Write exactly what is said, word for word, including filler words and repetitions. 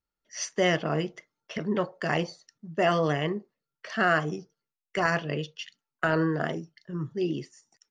steroid, cefnogaeth, felen, cau, garej, annau ymhlith.